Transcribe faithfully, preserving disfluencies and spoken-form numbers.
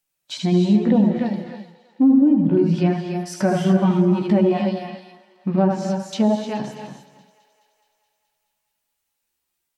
не играет. Вы, друзья, скажу вам не тая, вас часто